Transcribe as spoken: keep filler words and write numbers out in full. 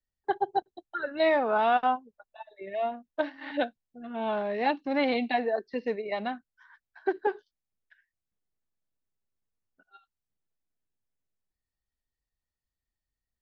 अरे वाह, बता लिया। हाँ, यार तूने हिंट अच्छे से दिया ना।